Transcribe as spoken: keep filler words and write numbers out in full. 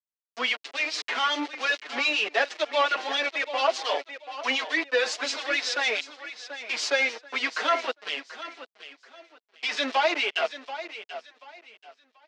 Will you please come with me? That's the bottom line of the apostle. When you read this, this is what he's saying. He's saying, will you come with me? He's inviting us.